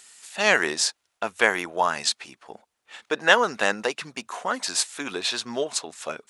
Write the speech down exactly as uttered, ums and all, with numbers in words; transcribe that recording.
Fairies are very wise people, but now and then they can be quite as foolish as mortal folk.